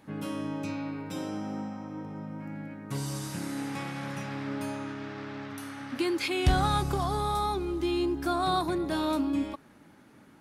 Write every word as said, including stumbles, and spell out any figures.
Gan thấy